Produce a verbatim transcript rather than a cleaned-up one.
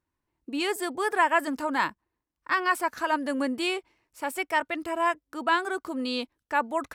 बेयो जोबोद रागा जोंथावना! आं आसा खालामदोंमोन दि सासे कारपेन्टारहा गोबां रोखोमनि कापब'र्ड